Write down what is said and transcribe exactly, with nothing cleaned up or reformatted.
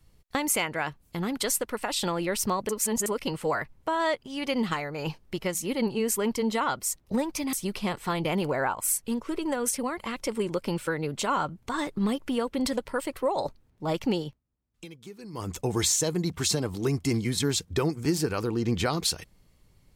I'm Sandra, and I'm just the professional your small business is looking for. But you didn't hire me because you didn't use LinkedIn Jobs. LinkedIn has you can't find anywhere else, including those who aren't actively looking for a new job, but might be open to the perfect role, like me. In a given month, over seventy percent of LinkedIn users don't visit other leading job sites.